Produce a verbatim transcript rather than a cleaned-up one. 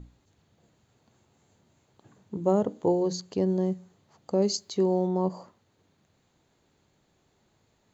барбоскины в костюмах